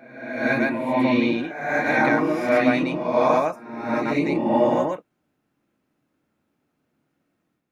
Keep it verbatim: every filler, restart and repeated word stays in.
And for me, I am finding was nothing more